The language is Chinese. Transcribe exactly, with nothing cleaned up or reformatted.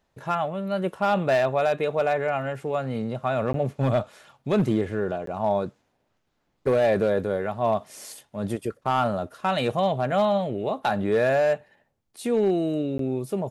看，我说那就看呗，回来别回来这让人说你你好像有什么问题似的。然后，对对对，然后我就去看了，看了以后，反正我感觉就这么